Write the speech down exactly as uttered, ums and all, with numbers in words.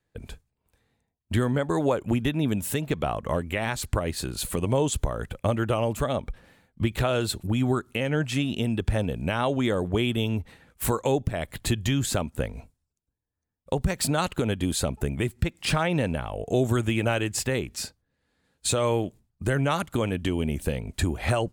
Do you remember what we didn't even think about? Our gas prices, for the most part, under Donald Trump, because we were energy independent. Now we are waiting for OPEC to do something. OPEC's not going to do something. They've picked China now over the United States. So they're not going to do anything to help